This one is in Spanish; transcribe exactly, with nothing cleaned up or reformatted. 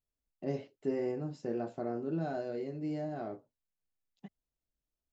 Este, no sé, la farándula de hoy en día